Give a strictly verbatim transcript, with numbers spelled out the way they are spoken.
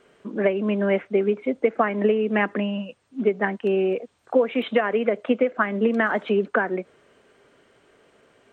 ਰਹੀ ਮੈਨੂੰ ਇਸ ਦੇ ਵਿੱਚ ਤੇ ਫਾਈਨਲੀ ਮੈਂ ਆਪਣੀ ਜਿੱਦਾਂ ਕਿ ਕੋਸ਼ਿਸ਼ ਜਾਰੀ ਰੱਖੀ ਤੇ ਫਾਈਨਲੀ ਮੈਂ ਅਚੀਵ ਕਰ ਲਈ।